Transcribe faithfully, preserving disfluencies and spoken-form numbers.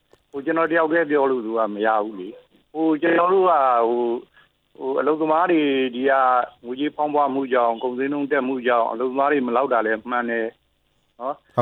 ဟိုကျွန်တော်တယောက်တည်းပြောလို့သူကမရဘူးလေဟိုကျွန်တော်တို့ကဟိုဟိုအလုပ်သမားတွေဒီကငွေကြေးဖောင်းပွားမှုကြောင့်ကုန်စည်နှုန်းတက်မှုကြောင့်အလုပ်သမားတွေမလောက်တာလည်းမှန်တယ်နော်